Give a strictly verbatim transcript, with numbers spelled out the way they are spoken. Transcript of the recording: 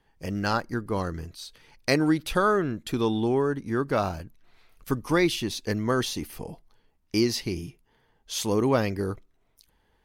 and not your garments, and return to the Lord your God, for gracious and merciful is he, slow to anger,